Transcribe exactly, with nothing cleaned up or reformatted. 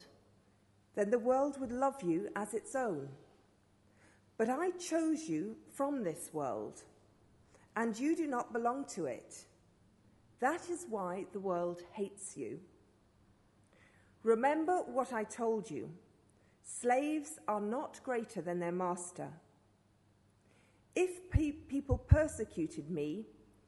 then the world would love you as its own. But I chose you from this world, and you do not belong to it. That is why the world hates you. Remember what I told you. Slaves are not greater than their master. If pe- people persecuted me,